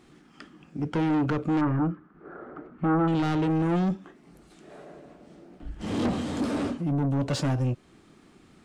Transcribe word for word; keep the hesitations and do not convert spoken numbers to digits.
Ito yung gap na yan. Yun yung lalim nung ibubutas natin.